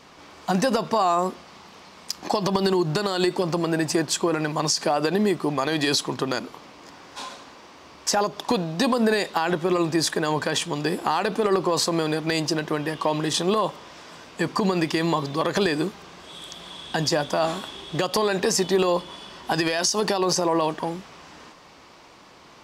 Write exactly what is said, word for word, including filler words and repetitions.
అంతే తప్ప కొంతమందిని ఉద్దనాలి, కొంతమందిని చేర్చుకోవాలనే మనసు కాదని మీకు మనవి చేసుకుంటున్నాను. చాలా కొద్ది మందిని ఆడపిల్లలను తీసుకునే అవకాశం ఉంది. ఆడపిల్లల కోసం మేము నిర్ణయించినటువంటి అకామిడేషన్లో ఎక్కువ మందికి ఏం మాకు దొరకలేదు. అంచేత గతంలో అంటే సిటీలో అది వేసవికాలం సెలవులు అవటం,